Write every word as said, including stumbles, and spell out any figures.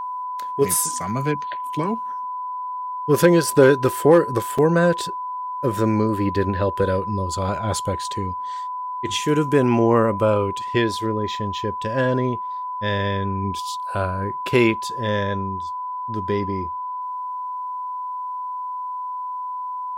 What's some of it flow? Well, the thing is, the the for the format of the movie didn't help it out in those aspects too. It should have been more about his relationship to Annie and uh, Kate and the baby.